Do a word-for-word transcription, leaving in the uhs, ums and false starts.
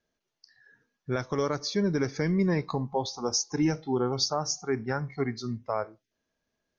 La colorazione delle femmine è composta da striature rossastre bianche orizzontali.